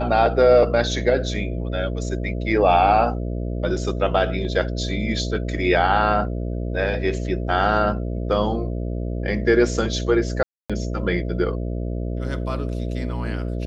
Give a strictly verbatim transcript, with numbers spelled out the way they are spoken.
nada mastigadinho, né? Você tem que ir lá, fazer seu trabalhinho de artista, criar, né? Refinar. Então, é interessante por esse caminho também, entendeu? Eu reparo que quem não é artista